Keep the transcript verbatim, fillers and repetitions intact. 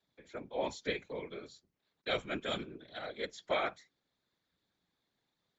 from all stakeholders, government on uh, its part,